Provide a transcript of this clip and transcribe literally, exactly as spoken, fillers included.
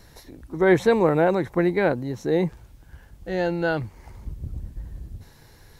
very similar, and that looks pretty good, you see. And uh,